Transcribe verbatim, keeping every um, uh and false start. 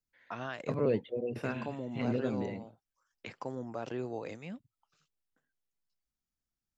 Ah, es un, Aprovechó es esa como un gente también. barrio, es como un barrio bohemio.